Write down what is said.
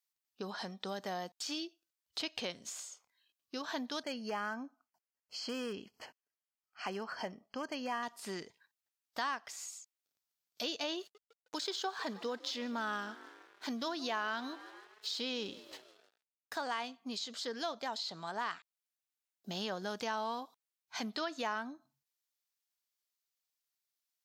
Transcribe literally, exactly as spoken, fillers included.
有很多的鸡 chickens， 有很多的羊 sheep， 还有很多的鸭子 ducks。 诶诶，不是说很多只吗？很多羊 sheep。 克莱，你是不是漏掉什么啦？没有漏掉哦，很多羊。